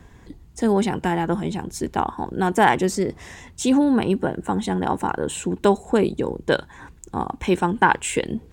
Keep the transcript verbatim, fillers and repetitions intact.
这个我想大家都很想知道哈。那再来就是几乎每一本芳香疗法的书都会有的呃配方大全，